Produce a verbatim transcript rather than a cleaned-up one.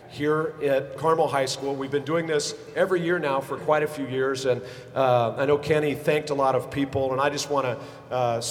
Here at Carmel High School. We've been doing this every year now for quite a few years, and uh, I know Kenny thanked a lot of people, and I just want to uh,